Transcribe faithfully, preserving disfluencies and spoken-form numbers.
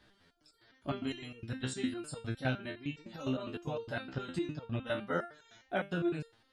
unveiling the decisions of the cabinet meeting held on the twelfth and thirteenth of November at the